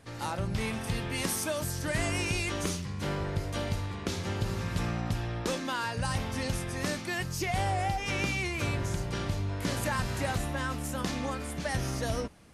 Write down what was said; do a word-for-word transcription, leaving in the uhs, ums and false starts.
I don't mean to be so strange, but my life just took a change, 'cause I just found someone special.